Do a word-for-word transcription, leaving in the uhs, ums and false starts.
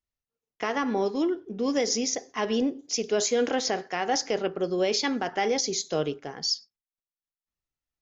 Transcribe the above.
Cada mòdul duu de sis a vint situacions recercades que reprodueixen batalles històriques.